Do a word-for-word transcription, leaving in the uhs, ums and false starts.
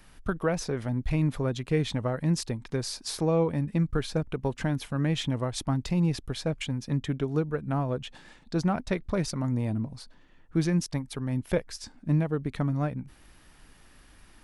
progressive and painful education of our instinct, this slow and imperceptible transformation of our spontaneous perceptions into deliberate knowledge, does not take place among the animals, whose instincts remain fixed and never become enlightened.